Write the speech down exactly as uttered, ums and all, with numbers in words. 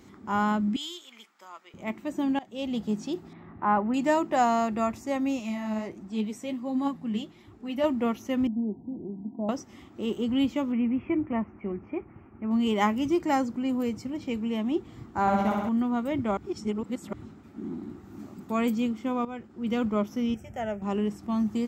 B লিখতে হবে। At first আমরা এ লিখেছি, উইদাউট ডটসে আমি যে রিসেন্ট হোমওয়ার্কগুলি উইদাউট ডটসে আমি দিয়েছি, বিকজ এগুলি সব রিভিশন ক্লাস চলছে এবং এর আগে যে ক্লাসগুলি হয়েছিল সেগুলি আমি সম্পূর্ণভাবে ডট পরে যেসব আবার উইদাউট ডটসে দিয়েছি তারা ভালো রেসপন্স দিয়ে